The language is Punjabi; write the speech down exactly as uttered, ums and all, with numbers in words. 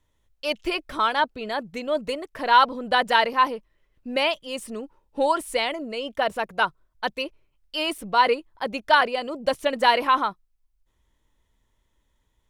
ਇੱਥੇ ਖਾਣਾ ਪੀਣਾ ਦਿਨੋ ਦਿਨ ਖ਼ਰਾਬ ਹੁੰਦਾ ਜਾ ਰਿਹਾ ਹੈ, ਮੈਂ ਇਸ ਨੂੰ ਹੋਰ ਸਹਿਣ ਨਹੀਂ ਕਰ ਸਕਦਾ ਅਤੇ ਇਸ ਬਾਰੇ ਅਧਿਕਾਰੀਆਂ ਨੂੰ ਦੱਸਣ ਜਾ ਰਿਹਾ ਹਾਂ।